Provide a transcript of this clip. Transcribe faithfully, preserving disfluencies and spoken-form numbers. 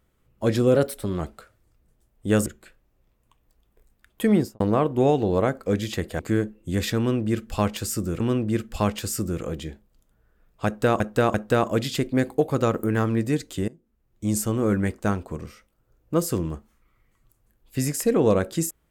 Acılara tutunmak. Yazık. Tüm insanlar doğal olarak acı çeker. Çünkü yaşamın bir parçasıdır. Yaşamın bir parçasıdır acı. Hatta hatta hatta acı çekmek o kadar önemlidir ki insanı ölmekten korur. Nasıl mı? Fiziksel olarak his